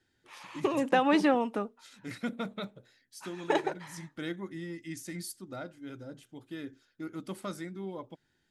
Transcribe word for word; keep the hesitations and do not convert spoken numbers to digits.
Tamo junto. Estou no legal desemprego e, e sem estudar de verdade, porque eu, eu tô fazendo a